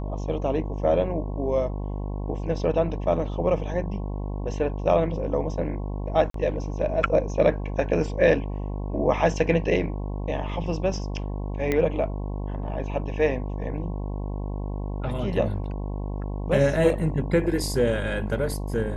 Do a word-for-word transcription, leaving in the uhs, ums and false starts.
اثرت عليك وفعلا و... وفي نفس الوقت عندك فعلا خبره في الحاجات دي. بس تعالى مثلا لو مثلا قعدت يعني مثلا اسالك كذا سؤال وحاسسك ان انت ايه يعني حافظ بس، فهيقول لك لا انا عايز حد فاهم، فاهمني؟ اه اكيد يعني. تمام. بس آه ف... انت بتدرس آه، درست